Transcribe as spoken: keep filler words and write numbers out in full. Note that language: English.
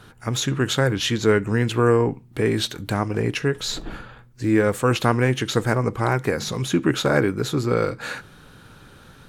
I'm super excited. She's a Greensboro-based dominatrix, the uh, first dominatrix I've had on the podcast, so I'm super excited. This was a